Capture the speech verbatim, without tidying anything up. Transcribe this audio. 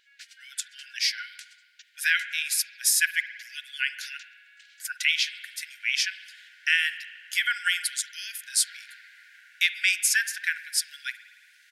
wrote on the show, without a specific bloodline confrontation continuation, and given Reigns was off this week, it made sense to kind of put someone like